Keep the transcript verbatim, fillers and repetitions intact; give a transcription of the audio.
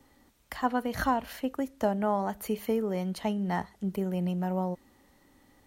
Cafodd ei chorff ei gludo nôl at ei theulu yn Tsieina yn dilyn ei marwolaeth.